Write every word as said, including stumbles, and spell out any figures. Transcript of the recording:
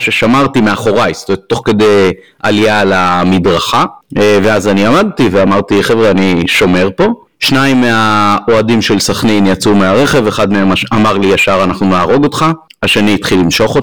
ששמרתי מאחוריי, זאת אומרת, תוך כדי עלייה על המדרכה, ואז אני עמדתי ואמרתי, חבר'ה, אני שומר פה. שניים מהאוהדים של סכנין יצאו מהרכב, אחד מהם אמר לי ישר, אנחנו נהרוג אותך, השני התחיל למשוך אותי.